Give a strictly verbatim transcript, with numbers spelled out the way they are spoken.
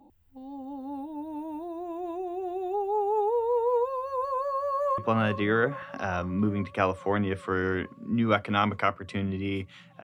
People on Adira, uh, moving to California for new economic opportunity,